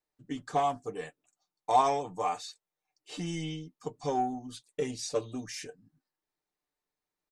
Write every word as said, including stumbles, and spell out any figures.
Be confident, all of us, he proposed a solution.